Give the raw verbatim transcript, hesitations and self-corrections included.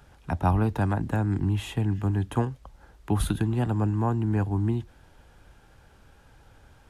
La parole est à Madame Michèle Bonneton, pour soutenir l'amendement numéro mille.